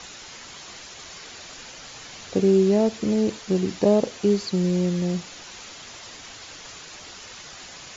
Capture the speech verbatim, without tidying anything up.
приятный ильдар измены